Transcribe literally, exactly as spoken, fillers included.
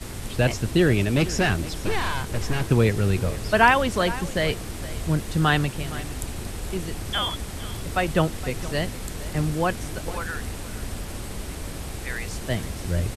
So that's the theory, and it makes sense. But yeah. That's not the way it really goes. But I always like to say when, to my mechanic, is it no if I don't fix it, and what's the order of various things? Right.